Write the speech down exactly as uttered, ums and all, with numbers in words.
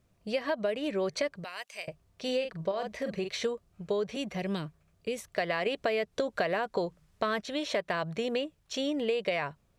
यह बड़ी रोचक बात है कि एक बौद्ध भिक्षु बोधिधर्मा इस कलारीपयत्तु कला को पांचवीं शताब्दी में चीन ले गया।